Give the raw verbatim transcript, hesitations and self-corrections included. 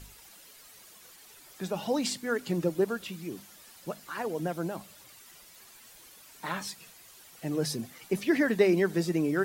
Because the Holy Spirit can deliver to you what I will never know. Ask and listen. If you're here today and you're visiting and you're